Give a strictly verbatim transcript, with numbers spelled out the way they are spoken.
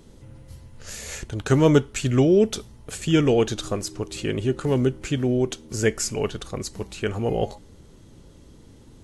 Dann können wir mit Pilot vier Leute transportieren. Hier können wir mit Pilot sechs Leute transportieren. Haben wir aber auch